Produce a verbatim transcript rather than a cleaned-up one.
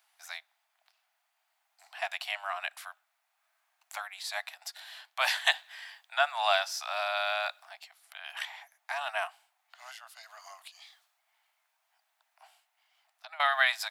because they had the camera on it for thirty seconds. But nonetheless, uh, like, if, uh, I don't know. Who was your favorite Loki? I know everybody's a